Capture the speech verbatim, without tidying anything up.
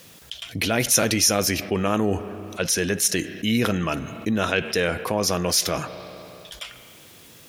Gleichzeitig sah sich Bonanno als der letzte „Ehrenmann“ innerhalb der Cosa Nostra.